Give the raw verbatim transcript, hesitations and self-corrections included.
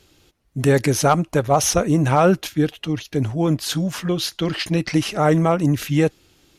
Der gesamte Wasserinhalt wird durch den hohen Zufluss durchschnittlich einmal in vier